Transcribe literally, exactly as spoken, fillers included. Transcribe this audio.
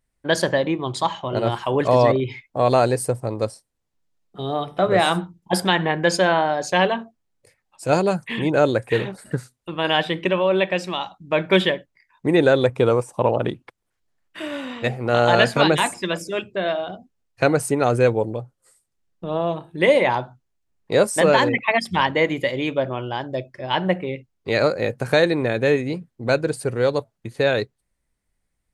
هندسة تقريبا صح انا ولا في حولت اه زيي؟ اه لا لسه في هندسة. اه طب يا بس عم اسمع ان هندسة سهلة. سهلة؟ مين قال لك كده؟ ما انا عشان كده بقول لك اسمع بنكشك. مين اللي قال لك كده؟ بس حرام عليك. انا احنا اسمع خمس العكس بس قلت. خمس سنين عذاب والله. اه ليه يا عم؟ يس ده انت عندك يعني. حاجة اسمها اعدادي تقريبا ولا عندك عندك ايه؟ يعني تخيل ان اعدادي دي بدرس الرياضة بتاعت